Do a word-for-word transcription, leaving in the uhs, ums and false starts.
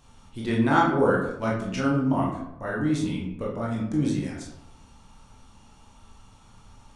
He did not work like the German monk by reasoning, but by enthusiasm.